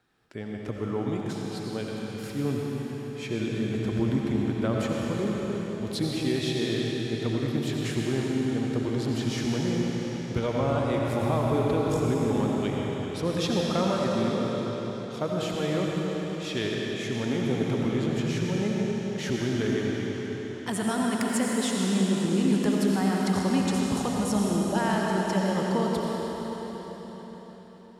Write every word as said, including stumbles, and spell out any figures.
מטאבולומיקס, זאת אומרת, אפיון של מטאבוליטים בדם של חולים, מוצאים שיש מטאבוליטים שקשורים למטאבוליזם של שומנים ברמה גבוהה הרבה יותר בחולים לעומת בריאים. זאת אומרת, יש לנו כמה עדויות חד משמעיות ששומנים ומטאבוליזם של שומנים קשורים לילדים. אז אמרנו לקצת בשומנים רבועים, יותר תזונה ים תיכונית, שזה פחות מזון מעובד, יותר ירקות.